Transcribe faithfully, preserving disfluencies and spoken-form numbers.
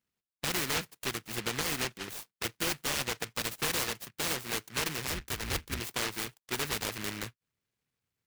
Harju Leht kirjutas juba mailetis, et tööd tahavõtab pärast erakordsed tagasilööki vormi halkaga mõtlemispausi, kuidas edasi minna.